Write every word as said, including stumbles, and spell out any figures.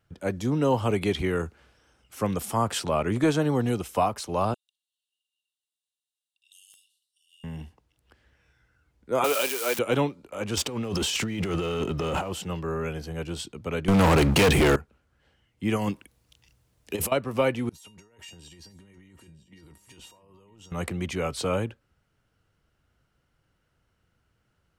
I do know how to get here from the Fox lot. Are you guys anywhere near the Fox lot? Hmm. No, I, I, I, I don't. I just don't know the street or the the house number or anything. I just, but I do know how to get here. You don't. If I provide you with some directions, do you think maybe you could you could just follow those and I can meet you outside?